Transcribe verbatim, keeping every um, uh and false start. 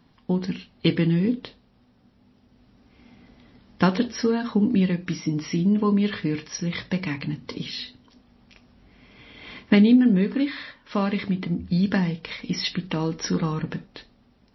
oder eben nicht? Dazu kommt mir etwas in den Sinn, wo mir kürzlich begegnet ist. Wenn immer möglich, fahre ich mit dem E-Bike ins Spital zur Arbeit.